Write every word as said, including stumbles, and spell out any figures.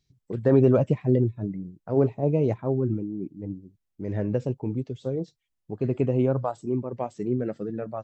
قدامي دلوقتي حل من حلين. اول حاجه يحول من من من هندسه الكمبيوتر ساينس، وكده كده هي اربع سنين باربع سنين، ما انا فاضل لي اربع